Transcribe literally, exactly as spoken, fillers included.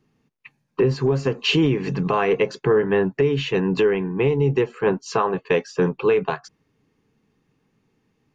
This was achieved by experimentation during many different sound effects and playbacks.